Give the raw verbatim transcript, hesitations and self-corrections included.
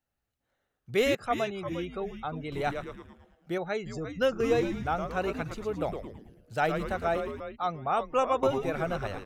बे खामानि गैयैखौ आं गेलेया। बेवहाय जोबनो गैयै नांथारै खान्थिफोर दं, जायनि थाखाय आं माब्लाबाबो देरहानो हाया।